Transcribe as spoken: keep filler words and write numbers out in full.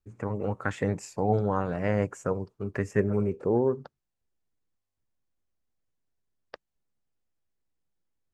Tem uma caixinha de som, uma Alexa, um, um terceiro monitor.